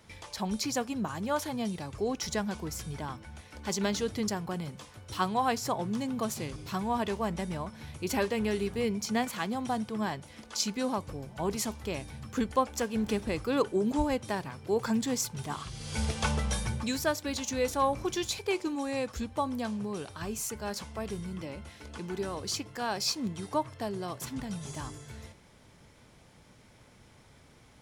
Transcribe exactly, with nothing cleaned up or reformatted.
정치적인 마녀 사냥이라고 주장하고 있습니다. 하지만 쇼튼 장관은 방어할 수 없는 것을 방어하려고 한다며 이 자유당 연립은 지난 사 년 반 동안 집요하고 어리석게 불법적인 계획을 옹호했다라고 강조했습니다. 뉴사우스웨일즈주에서 호주 최대 규모의 불법 약물 아이스가 적발됐는데 무려 시가 십육억 달러 상당입니다.